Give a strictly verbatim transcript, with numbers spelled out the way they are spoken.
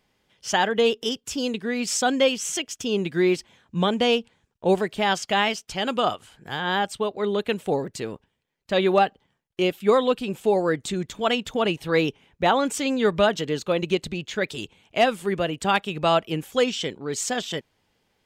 Saturday, eighteen degrees. Sunday, sixteen degrees. Monday, overcast skies, ten above. That's what we're looking forward to. Tell you what, if you're looking forward to twenty twenty-three, balancing your budget is going to get to be tricky. Everybody talking about inflation, recession.